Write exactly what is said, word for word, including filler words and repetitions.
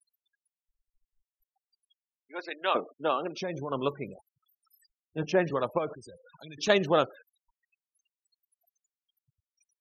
You're going to say, no, no, I'm going to change what I'm looking at. I'm going to change what I focus on. I'm going to change what I'm...